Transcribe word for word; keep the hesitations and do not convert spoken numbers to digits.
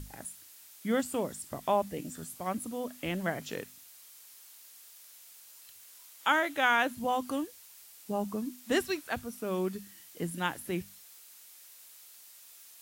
your source for all things responsible and ratchet. All right, guys, welcome. Welcome. This week's episode is not safe